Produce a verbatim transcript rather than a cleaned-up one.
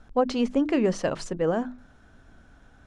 What do you think of yourself, Sibylla?